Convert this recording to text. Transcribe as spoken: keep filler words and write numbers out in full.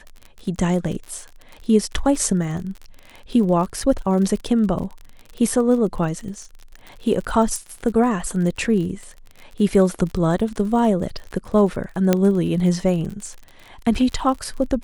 He dilates. He is twice a man. He walks with arms akimbo. He soliloquizes. He accosts the grass and the trees. He feels the blood of the violet, the clover, and the lily in his veins, and he talks with the